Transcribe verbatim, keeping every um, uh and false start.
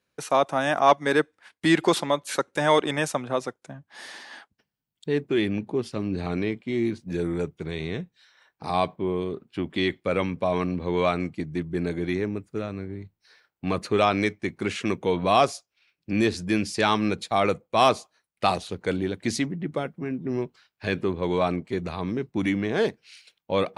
साथ आए हैं, आप मेरे पीर को समझ सकते हैं और इन्हें समझा सकते हैं। नहीं, तो इनको समझाने की जरूरत नहीं है। आप चूंकि एक परम पावन भगवान की दिव्य नगरी है मथुरा नगरी, मथुरा नित्य कृष्ण को वास, निस दिन श्याम न छाड़त पास, तास कर लीला। किसी भी डिपार्टमेंट में है तो भगवान के धाम में, पुरी में है। और